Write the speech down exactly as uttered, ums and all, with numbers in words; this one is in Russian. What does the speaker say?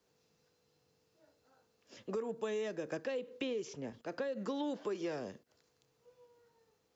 группа эго, какая песня, какая глупая.